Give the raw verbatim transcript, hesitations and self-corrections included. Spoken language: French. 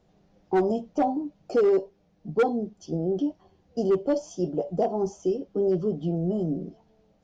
En étant que Bonting, il est possible d'avancer au niveau du Mun.